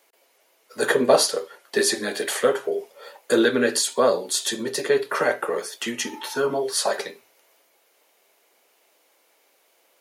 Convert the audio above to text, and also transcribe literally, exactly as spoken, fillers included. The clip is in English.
The combustor, designated float wall, eliminates welds to mitigate crack growth due to thermal cycling.